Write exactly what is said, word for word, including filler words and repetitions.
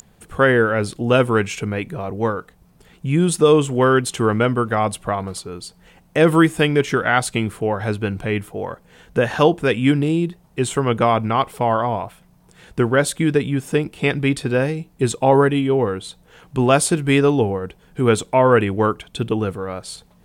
prayer as leverage to make God work. Use those words to remember God's promises. Everything that you're asking for has been paid for. The help that you need is from a God not far off. The rescue that you think can't be today is already yours. Blessed be the Lord, who has already worked to deliver us.